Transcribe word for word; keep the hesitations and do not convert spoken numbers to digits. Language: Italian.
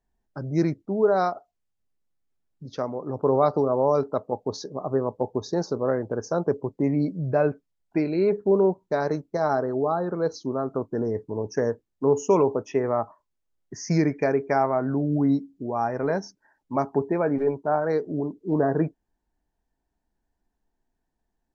addirittura, diciamo, l'ho provato una volta, poco se- aveva poco senso, però era interessante, potevi dal telefono caricare wireless su un altro telefono, cioè non solo faceva, si ricaricava lui wireless, ma poteva diventare un- una